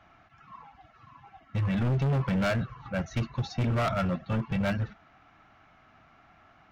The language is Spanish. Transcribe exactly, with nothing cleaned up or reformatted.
En el último penal, Francisco Silva anotó el penal definitivo.